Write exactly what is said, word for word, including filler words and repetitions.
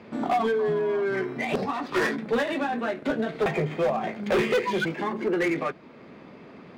Oh, Ladybug's like putting up the fucking fly. You can't see the ladybug.